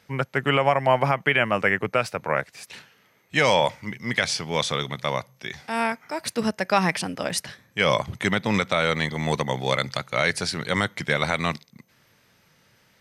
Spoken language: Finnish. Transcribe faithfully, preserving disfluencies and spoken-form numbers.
tunnette kyllä varmaan vähän pidemmältäkin kuin tästä projektista. Joo. Mikäs se vuosi oli, kun me tavattiin? Ää, kaksituhattakahdeksantoista. Joo. Kyllä me tunnetaan jo niin kuin muutaman vuoden takaa. Itse asiassa, ja Mökkitiellähän on